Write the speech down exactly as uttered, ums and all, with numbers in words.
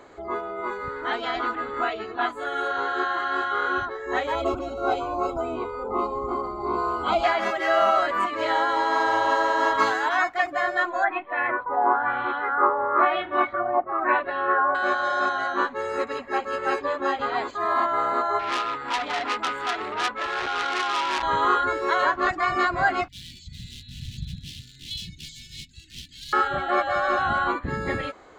я люблю твои глаза, а я люблю твою улыбку, а я люблю тебя, когда на море качка, и бушует ураган, ты приходи ко мне, морячка, а я люблю свою ладонь, а когда на море